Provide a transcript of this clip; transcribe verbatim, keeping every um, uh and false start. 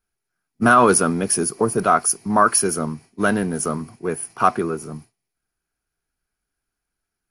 Maoism mixes orthodox Marxism-Leninism with populism.